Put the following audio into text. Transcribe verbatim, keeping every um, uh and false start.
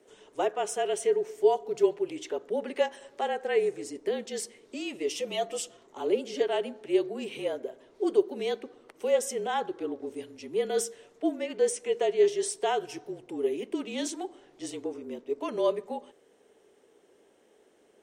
vai passar a ser o foco de uma política pública para atrair visitantes e investimentos, além de gerar emprego e renda. O documento foi assinado pelo governo de Minas por meio das Secretarias de Estado de Cultura e Turismo, Desenvolvimento Econômico,